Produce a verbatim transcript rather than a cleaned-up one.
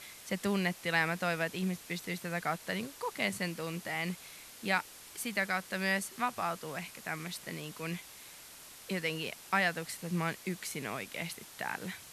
se tunnetila ja mä toivon, että ihmiset pystyisivät tätä kautta niin kuin kokemaan sen tunteen ja sitä kautta myös vapautuu ehkä tämmöistä niin kuin jotenkin ajatuksesta, että mä oon yksin oikeasti täällä.